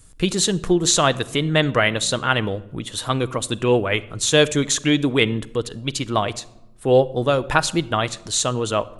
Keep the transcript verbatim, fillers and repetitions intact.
Peterson pulled aside the thin membrane of some animal which was hung across the doorway and served to exclude the wind but admitted light, for although past midnight the sun was up.